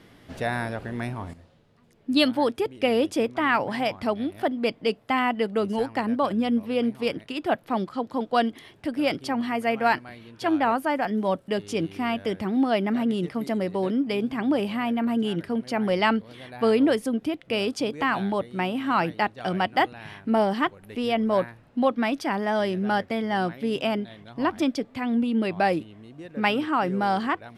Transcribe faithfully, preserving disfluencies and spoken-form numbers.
tra cho cái máy hỏi này. Nhiệm vụ thiết kế chế tạo hệ thống phân biệt địch ta được đội ngũ cán bộ nhân viên Viện Kỹ thuật Phòng không Không quân thực hiện trong hai giai đoạn. Trong đó giai đoạn một được triển khai từ tháng mười năm hai nghìn không trăm mười bốn đến tháng mười hai năm hai nghìn không trăm mười lăm với nội dung thiết kế chế tạo một máy hỏi đặt ở mặt đất M H V N một, một máy trả lời M T L V N lắp trên trực thăng Mi mười bảy, máy hỏi M H